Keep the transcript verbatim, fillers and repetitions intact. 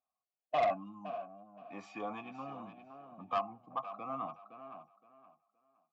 É, esse ano ele não, não tá muito bacana, não.